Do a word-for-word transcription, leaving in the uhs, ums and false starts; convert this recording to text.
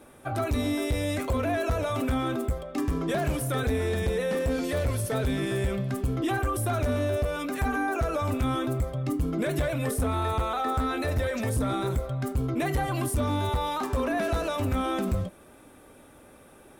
Atoni orela launan Jerusalem, Jerusalem, Jerusalem, orela launan Nejay Musa, Nejay Musa, Nejay Musa, orela launan